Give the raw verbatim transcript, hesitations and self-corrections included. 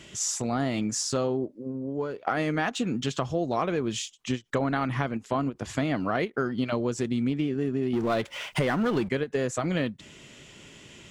slang. So what I imagine just a whole lot of it was just going out and having fun with the fam, right? Or, you know, was it immediately like, hey, I'm really good at this, I'm going to